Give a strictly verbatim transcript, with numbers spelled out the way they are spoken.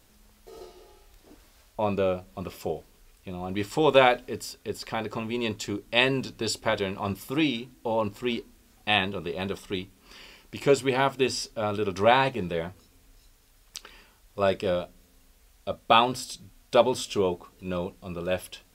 on the on the four, you know, and before that it's it's kind of convenient to end this pattern on three or on three and on the end of three, because we have this uh, little drag in there, like a a bounced double stroke note on the left